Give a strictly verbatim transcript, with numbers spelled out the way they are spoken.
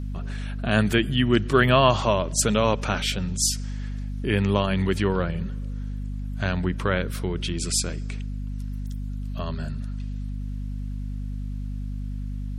and that you would bring our hearts and our passions in line with your own. And we pray it for Jesus' sake. Amen.